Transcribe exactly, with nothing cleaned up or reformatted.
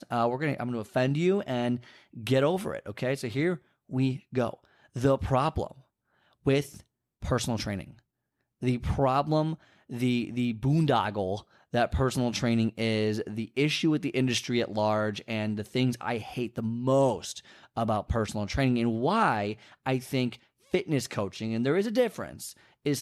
Uh, we're gonna, I'm going to offend you and get over it. Okay. So here we go. The problem with personal training, the problem, the, the boondoggle that personal training is, the issue with the industry at large, and the things I hate the most about personal training, and why I think fitness coaching, and there is a difference, is